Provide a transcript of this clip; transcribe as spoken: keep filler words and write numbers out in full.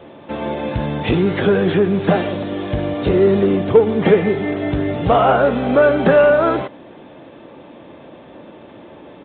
一个人在夜里痛悲，慢慢的。